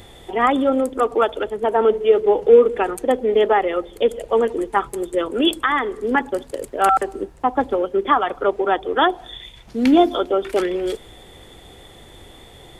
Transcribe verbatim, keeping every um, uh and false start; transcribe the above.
რაიონულ პროკურატურასა საგამოძიებო ორგანო, სადაც მდებარეობს ეს კონკრეტული სახლ-მუზეუმი, ან იმათოს საქართველოს მთავარ პროკურატურას მიაწოდოს